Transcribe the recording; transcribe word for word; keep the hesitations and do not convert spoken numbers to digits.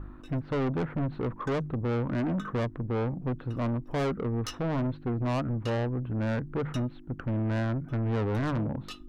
And so the difference of corruptible and incorruptible, which is on the part of the forms, does not involve a generic difference between man and the other animals.